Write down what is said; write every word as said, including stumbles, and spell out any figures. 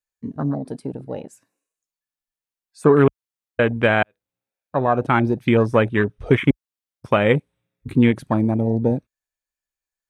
in a multitude of ways. So earlier you said that a lot of times it feels like you're pushing play. Can you explain that a little bit?